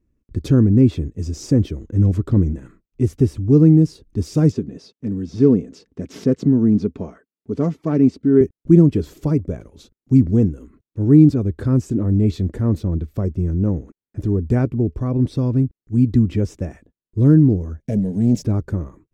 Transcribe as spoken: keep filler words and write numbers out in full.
Determination is essential in overcoming them. It's this willingness, decisiveness, and resilience that sets Marines apart. With our fighting spirit, we don't just fight battles, we win them. Marines are the constant our nation counts on to fight the unknown, and through adaptable problem solving, we do just that. Learn more at marines dot com.